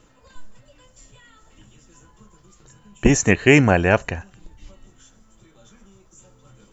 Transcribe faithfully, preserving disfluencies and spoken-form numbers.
песня хэй малявка